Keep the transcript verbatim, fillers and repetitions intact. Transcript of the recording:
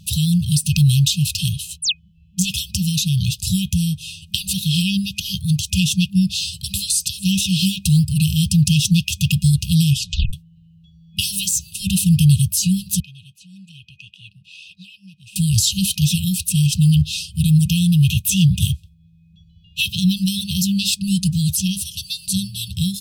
Frauen aus der Gemeinschaft half. Sie kannte wahrscheinlich Kräuter, einfache Heilmittel und Techniken und wusste, welche Haltung oder Atemtechnik die Geburt erleichtert. Ihr Wissen wurde von Generation zu Generation weitergegeben, lange bevor es schriftliche Aufzeichnungen oder moderne Medizin gab. Hebammen waren also nicht nur Geburtshelferinnen, sondern auch